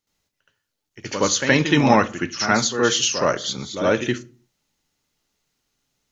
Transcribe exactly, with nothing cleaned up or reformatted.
It was faintly marked with transverse stripes and slightly